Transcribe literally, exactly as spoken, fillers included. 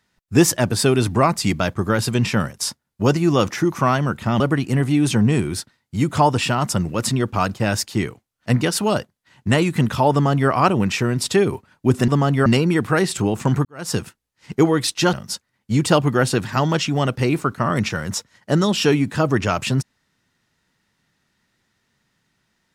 This episode is brought to you by Progressive Insurance. Whether you love true crime or celebrity interviews or news, you call the shots on what's in your podcast queue. And guess what? Now you can call them on your auto insurance too, with the them on your Name Your Price tool from Progressive. It works just. You tell Progressive how much you want to pay for car insurance, and they'll show you coverage options.